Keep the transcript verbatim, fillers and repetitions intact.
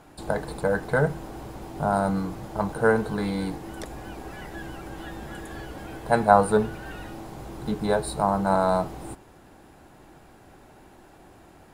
spec character. Um, I'm currently ten thousand D P S on uh,